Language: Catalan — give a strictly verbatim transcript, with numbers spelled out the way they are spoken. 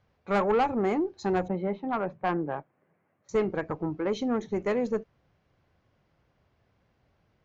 Regularment se n'afegeixen a l'estàndard, sempre que compleixin uns criteris de